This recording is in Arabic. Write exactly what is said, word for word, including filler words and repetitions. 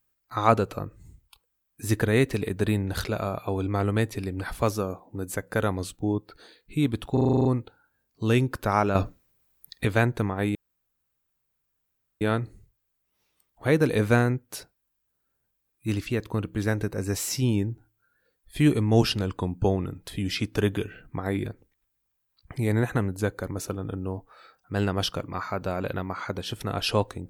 عادة ذكريات اللي قادرين نخلقها أو المعلومات اللي بنحفظها ونتذكرها مزبوط هي بتكون linked على event معين، وهيدا الإيفنت يلي فيها تكون represented as a scene فيه emotional component، فيه شي trigger معين. يعني نحن بنتذكر مثلا إنه عملنا مشكل مع حدا، لقنا مع حدا، شفنا a shocking